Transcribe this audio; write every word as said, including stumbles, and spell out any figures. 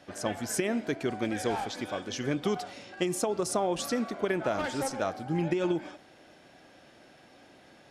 de São Vicente, que organizou o Festival da Juventude, em saudação aos cento e quarenta anos da cidade do Mindelo,